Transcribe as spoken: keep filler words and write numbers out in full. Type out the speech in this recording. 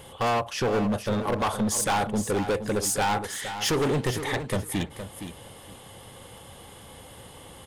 ارهاق، شغل مثلا اربع خمس ساعات وانت بالبيت ثلاث ساعات، شغل انت تتحكم فيه.